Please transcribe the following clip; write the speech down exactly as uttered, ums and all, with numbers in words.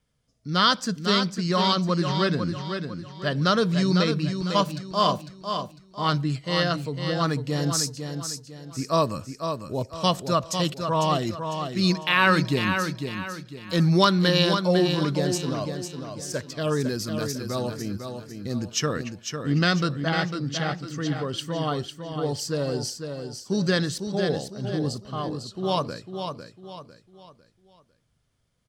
Not to think Not to beyond, think what, beyond is written, what is written, that none of you may be puffed up on behalf of one against the other, or puffed up, take pride, being arrogant in one man over against another. Sectarianism that's developing in the church. Remember back in chapter three, verse five, Paul says, "Who then is Paul and who is Apollos? Who are they?